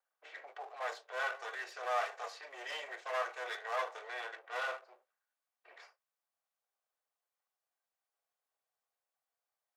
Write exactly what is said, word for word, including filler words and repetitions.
fica um pouco mais perto ali, sei lá, Itacimirim, me falaram que é legal também ali perto.